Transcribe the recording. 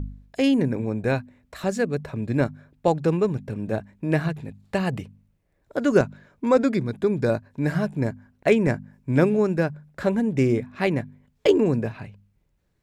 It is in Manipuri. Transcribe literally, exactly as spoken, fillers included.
ꯑꯩꯅ ꯅꯉꯣꯟꯗ ꯊꯥꯖꯕ ꯊꯝꯗꯨꯅ ꯄꯥꯎꯗꯝꯕ ꯃꯇꯝꯗ ꯅꯍꯥꯛꯅ ꯇꯥꯗꯦ, ꯑꯗꯨꯒ ꯃꯗꯨꯒꯤ ꯃꯇꯨꯡꯗ ꯅꯍꯥꯛꯅ ꯑꯩꯅ ꯅꯉꯣꯟꯗ ꯈꯪꯍꯟꯗꯦ ꯍꯥꯏꯅ ꯑꯩꯉꯣꯟꯗ ꯍꯥꯏ꯫